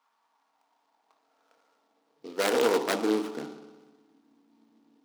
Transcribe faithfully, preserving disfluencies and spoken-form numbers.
Здорово, подружка.